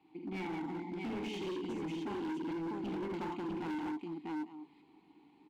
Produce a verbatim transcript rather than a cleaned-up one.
Now, he or she is responding to what we're talking about.